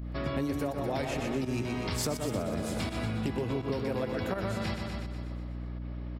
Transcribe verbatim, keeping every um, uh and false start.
And you felt, why should we subsidize people who go get electric cars?